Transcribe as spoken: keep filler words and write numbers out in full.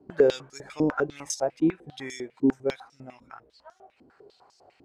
Le bureau administratif du gouvernorat.